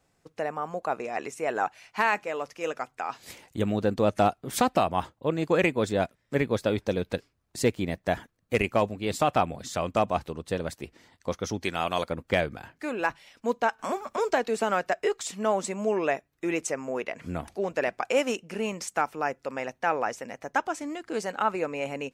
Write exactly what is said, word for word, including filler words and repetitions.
juttelemaan mukavia, eli siellä hääkellot kilkattaa. Ja muuten tuota, satama on niinku erikoisia, erikoista yhtälöitä sekin, että eri kaupunkien satamoissa on tapahtunut selvästi, koska sutina on alkanut käymään. Kyllä, mutta mun, mun täytyy sanoa, että yksi nousi mulle ylitse muiden. No. Kuuntelepa, Evi Green Stuff laittoi meille tällaisen, että tapasin nykyisen aviomieheni